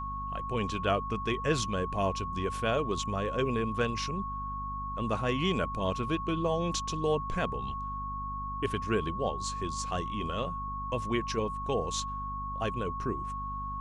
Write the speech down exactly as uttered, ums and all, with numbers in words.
I pointed out that the Esme part of the affair was my own invention, and the hyena part of it belonged to Lord Pabham, if it really was his hyena, of which, of course, I've no proof.